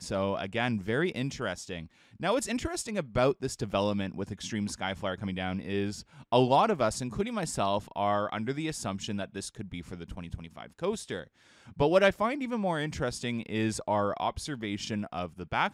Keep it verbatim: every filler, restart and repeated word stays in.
So again, very interesting. Now, what's interesting about this development with Extreme Skyflyer coming down is a lot of us, including myself, are under the assumption that this could be for the twenty twenty-five coaster. But what I find even more interesting is our observation of the back